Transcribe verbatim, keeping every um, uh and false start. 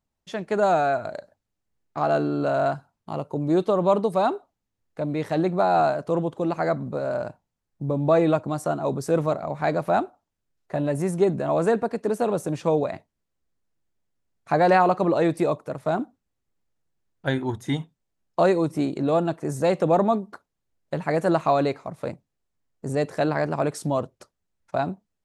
عشان كده على ال على الكمبيوتر برضو، فاهم؟ كان بيخليك بقى تربط كل حاجه ب بموبايلك مثلا او بسيرفر او حاجه، فاهم؟ كان لذيذ جدا، هو زي الباكيت تريسر بس مش هو يعني، حاجه ليها علاقه بالاي او تي اكتر، فاهم؟ اي او تي. اي او تي اللي هو انك ازاي تبرمج الحاجات اللي حواليك حرفيا، ازاي تخلي الحاجات اللي حواليك سمارت، فاهم؟